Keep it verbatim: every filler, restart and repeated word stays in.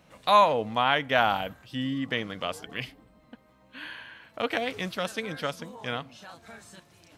Oh my god. He mainly busted me. Okay, interesting, interesting, you know.